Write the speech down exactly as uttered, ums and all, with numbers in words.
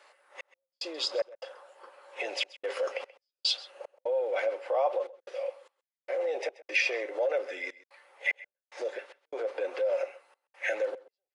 sees that in three different pieces. Oh, I have a problem, though. I only intend to shade one of these. Look at who have been done. And the reason